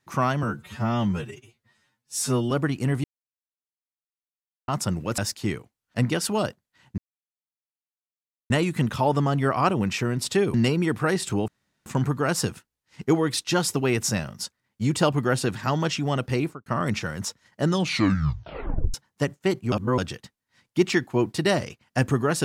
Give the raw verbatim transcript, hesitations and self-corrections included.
crime or comedy, celebrity interview on What's S Q. And guess what? Now you can call them on your auto insurance too. Name Your Price tool from Progressive. It works just the way it sounds. You tell Progressive how much you want to pay for car insurance, and they'll show you that fit your budget. Get your quote today at Progressive.